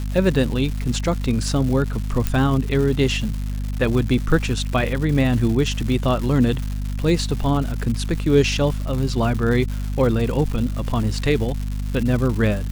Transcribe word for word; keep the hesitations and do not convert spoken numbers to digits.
evidently constructing some work of profound erudition that would be purchased by every man who wished to be thought learned, placed upon a conspicuous shelf of his library or laid open upon his table, but never read.